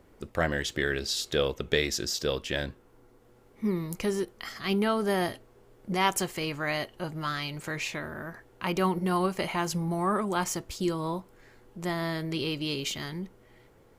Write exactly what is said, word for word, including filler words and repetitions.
the primary spirit is still, the base is still Jen. Hmm, because I know that that's a favorite of mine for sure. I don't know if it has more or less appeal than the Aviation.